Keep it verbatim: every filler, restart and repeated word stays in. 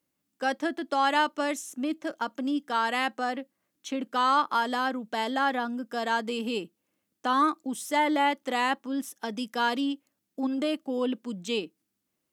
कथत तौरा पर स्मिथ अपनी कारै पर छिड़काऽ आह्ला रुपैह्ला रंग करा दे हे तां उस्सै'लै त्रै पुलस अधिकारी उं'दे कोल पुज्जे।